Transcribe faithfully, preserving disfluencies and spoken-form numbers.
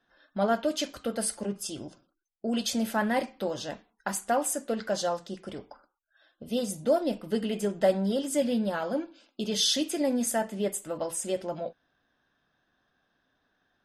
Молоточек кто-то скрутил. Уличный фонарь тоже. Остался только жалкий крюк. Весь домик выглядел до нельзя линялым и решительно не соответствовал светлому